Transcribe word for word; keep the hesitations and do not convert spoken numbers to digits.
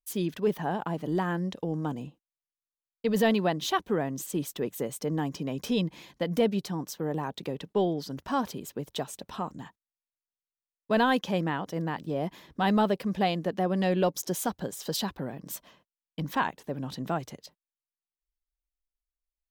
received with her either land or money. It was only when chaperones ceased to exist in nineteen eighteen that débutantes were allowed to go to balls and parties with just a partner. When I came out in that year, my mother complained that there were no lobster suppers for chaperones. In fact, they were not invited.